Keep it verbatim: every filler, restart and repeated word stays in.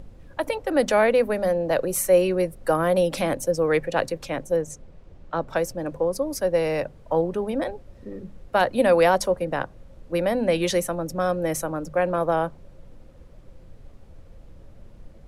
I think the majority of women that we see with gynae cancers or reproductive cancers are postmenopausal, so they're older women. Mm. But, you know, we are talking about women. They're usually someone's mum, they're someone's grandmother.